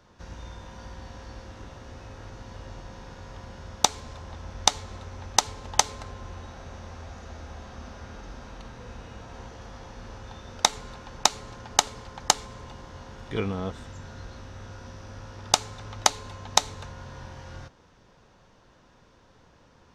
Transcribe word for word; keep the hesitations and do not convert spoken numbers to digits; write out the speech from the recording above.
Good enough.